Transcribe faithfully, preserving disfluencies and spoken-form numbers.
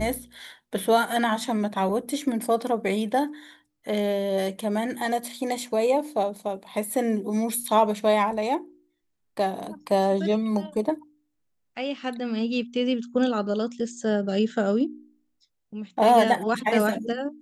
ناس. بس هو انا عشان ما اتعودتش من فترة بعيدة. آه كمان انا تخينة شوية ف- فبحس ان الامور صعبة شوية عليا ك خاصة كجيم كده، وكده. اي حد ما يجي يبتدي بتكون العضلات لسه ضعيفة قوي اه ومحتاجة لا مش واحدة عايزة. واحدة.